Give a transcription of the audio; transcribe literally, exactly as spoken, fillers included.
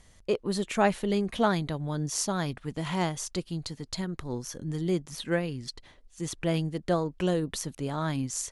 It was a trifle inclined on one side, with the hair sticking to the temples and the lids raised, displaying the dull globes of the eyes.